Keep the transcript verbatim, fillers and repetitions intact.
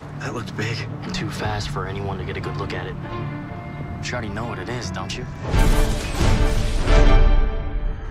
That looked big. Too fast for anyone to get a good look at it. You already know what it is, don't you?